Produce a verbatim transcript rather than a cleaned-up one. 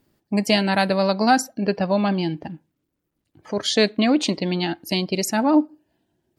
где она радовала глаз до того момента. Фуршет не очень-то меня заинтересовал,